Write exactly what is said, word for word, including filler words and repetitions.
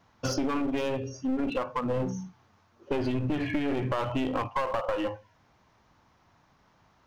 La Seconde Guerre sino-japonaise, ces unités furent réparties en trois bataillons.